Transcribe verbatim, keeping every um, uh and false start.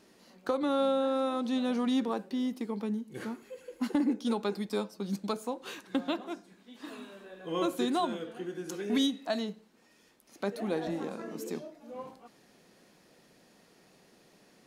Comme euh, Angelina Jolie, Brad Pitt et compagnie, qui n'ont pas Twitter, soit dit en passant. Oh, c'est énorme. Euh, privé des oreillers. Oui, allez. C'est pas tout là, j'ai euh, ostéo.